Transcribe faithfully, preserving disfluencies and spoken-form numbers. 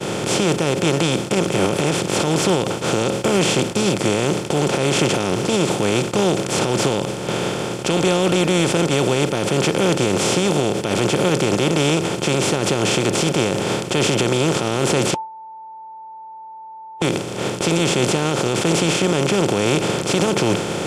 借贷便利 M L F 操作和二十亿元公开市场逆回购操作。中标利率分别为百分之二点七五、百分之二点零零，均下降十个基点。这是人民银行在经济学家和分析师们认为，其他主